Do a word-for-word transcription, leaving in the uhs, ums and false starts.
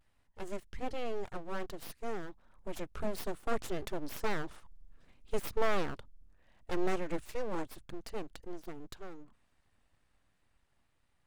as if pitying a want of skill which had proved so fortunate to himself. He smiled, and muttered a few words of contempt in his own tongue.